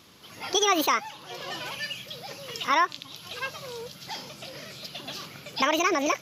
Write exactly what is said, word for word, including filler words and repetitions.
কি কি মাছ দিছা আরো ডাঙর দিছে না নাজিলা